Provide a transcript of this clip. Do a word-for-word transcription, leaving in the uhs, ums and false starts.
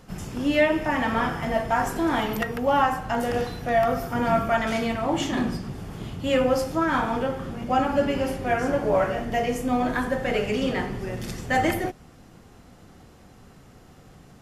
Here in Panama, in the past time, there was a lot of pearls on our Panamanian oceans. Here was found one of the biggest pearls in the world that is known as the Peregrina. That is the